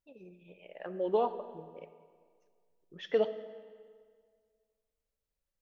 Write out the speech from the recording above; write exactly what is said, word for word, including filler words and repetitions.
يعني الموضوع يعني مش كده.